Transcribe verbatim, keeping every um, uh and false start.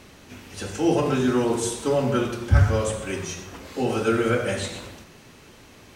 It's a four hundred year old stone-built packhouse bridge over the River Esk.